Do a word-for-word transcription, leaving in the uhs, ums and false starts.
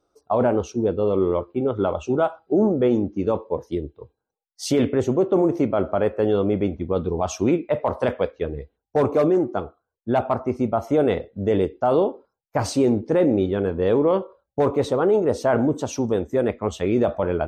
ahora nos sube a todos los lorquinos la basura un veintidós por ciento. Si el presupuesto municipal para este año dos mil veinticuatro va a subir, es por tres cuestiones. Porque aumentan las participaciones del Estado casi en tres millones de euros, porque se van a ingresar muchas subvenciones conseguidas por el